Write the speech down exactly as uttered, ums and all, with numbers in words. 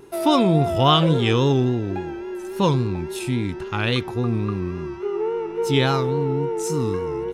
凤凰游，凤去台空，将自